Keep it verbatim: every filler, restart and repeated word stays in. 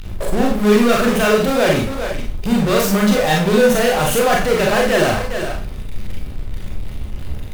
खूप वेळी वाकडी चालवतो गाडी. ही बस म्हणजे ॲम्ब्युलन्स आहे असे वाटते का काय त्याला?